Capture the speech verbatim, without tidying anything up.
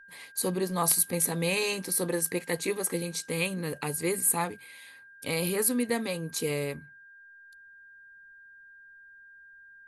sobre os nossos pensamentos, sobre as expectativas que a gente tem, né, às vezes, sabe? É, resumidamente, é